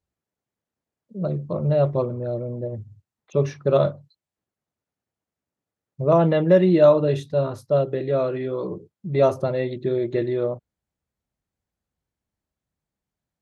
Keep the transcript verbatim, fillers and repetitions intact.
Vallahi ne yapalım ya ben de. Çok şükür. ha- Ve annemler iyi ya. O da işte hasta, beli ağrıyor. Bir hastaneye gidiyor, geliyor.